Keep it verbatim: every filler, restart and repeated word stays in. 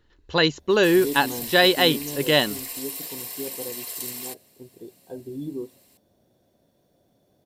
Place blue at J eight again.